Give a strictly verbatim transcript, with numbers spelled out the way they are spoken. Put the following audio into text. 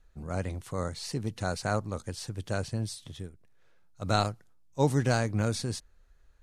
writing for Civitas Outlook at Civitas Institute about overdiagnosis